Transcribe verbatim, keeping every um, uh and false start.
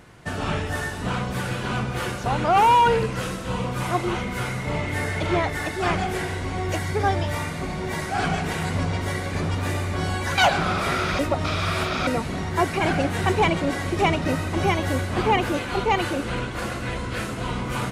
Sunrise! Probably. It can't, it can't. It's behind me. No. I'm panicking, I'm panicking, I'm panicking, I'm panicking, I'm panicking, I'm panicking.